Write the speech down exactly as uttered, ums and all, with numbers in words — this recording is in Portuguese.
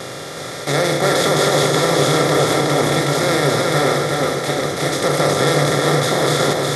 E aí, quais são os seus planos para o futuro? O que você está fazendo? Quais são os seus